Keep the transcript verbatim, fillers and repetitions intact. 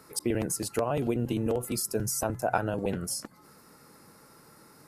Experiences dry, windy northeastern Santa Ana winds.